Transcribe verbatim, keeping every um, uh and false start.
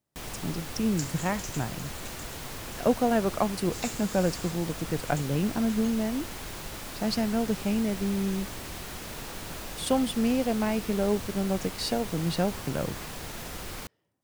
Want de tien draagt mij. Ook al heb ik af en toe echt nog wel het gevoel dat ik het alleen aan het doen ben. Zij zijn wel degene die soms meer in mij geloven dan dat ik zelf in mezelf geloof.